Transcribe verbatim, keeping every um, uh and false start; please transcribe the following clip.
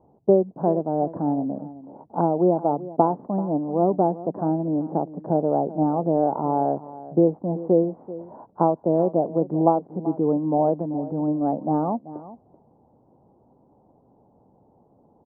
big part of our economy. Uh, we have a bustling and robust economy in South Dakota right now. There are businesses out there that would love to be doing more than they're doing right now.